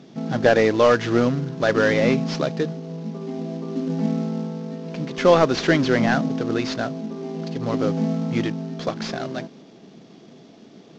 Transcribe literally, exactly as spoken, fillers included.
I've got a large room, library A, selected. You can control how the strings ring out with the release knob to give more of a muted pluck sound like